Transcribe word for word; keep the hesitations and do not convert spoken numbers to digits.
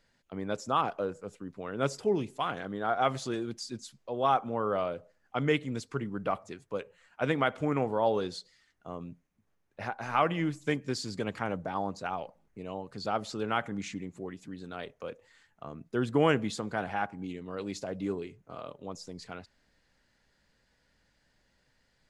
I mean, that's not a, a three pointer, and that's totally fine. I mean, I, obviously it's, it's a lot more, uh, I'm making this pretty reductive, but I think my point overall is, um, h- how do you think this is going to kind of balance out? You know, because obviously they're not going to be shooting forty-threes a night, but um, there's going to be some kind of happy medium, or at least ideally, uh, once things kind of.